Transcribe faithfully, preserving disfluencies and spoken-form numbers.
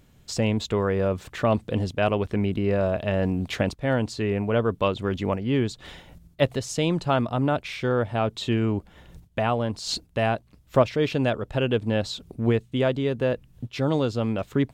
same story of Trump and his battle with the media and transparency and whatever buzzwords you want to use. At the same time, I'm not sure how to balance that frustration, that repetitiveness with the idea that journalism, a free